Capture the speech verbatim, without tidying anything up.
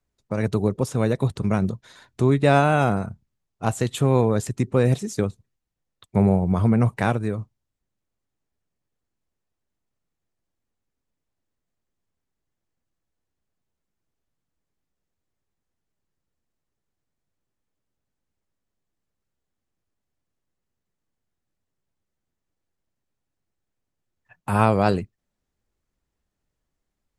para que tu cuerpo se vaya acostumbrando. ¿Tú ya has hecho ese tipo de ejercicios, como más o menos cardio? Ah, vale.